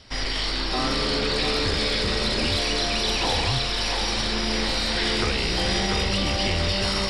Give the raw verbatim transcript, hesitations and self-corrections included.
水替天下。